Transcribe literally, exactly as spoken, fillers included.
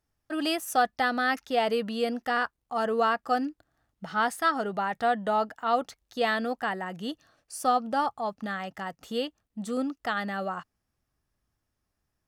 उनीहरूले सट्टामा क्यारिबियनका अरवाकन भाषाहरूबाट डगआउट क्यानोका लागि शब्द अपनाएका थिए जुन कानावा।